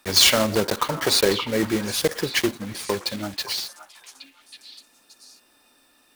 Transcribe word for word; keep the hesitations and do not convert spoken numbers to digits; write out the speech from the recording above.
has shown that acamprosate may be an effective treatment for tinnitus.